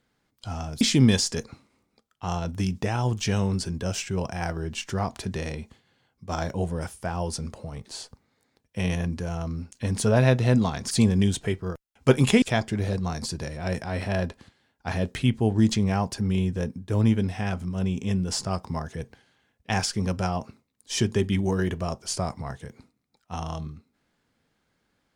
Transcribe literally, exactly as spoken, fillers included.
Uh, in case you missed it, uh, the Dow Jones Industrial Average dropped today by over a thousand points. And um, and so that had headlines, seen the newspaper. But in case you captured the headlines today, I, I had I had people reaching out to me that don't even have money in the stock market, asking about should they be worried about the stock market. Um,